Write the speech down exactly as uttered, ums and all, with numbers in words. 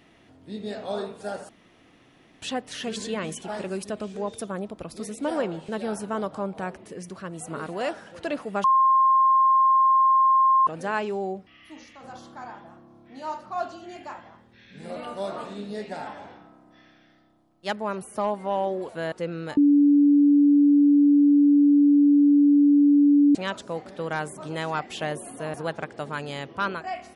W imię Ojca. Przedchrześcijański, którego istotą było obcowanie po prostu ze zmarłymi. Nawiązywano kontakt z duchami zmarłych, których uważano rodzaju. Cóż to za szkarada? Nie odchodzi i nie gada. Nie odchodzi i nie gada. Ja byłam sową w tym śniaczką, która zginęła przez złe traktowanie pana.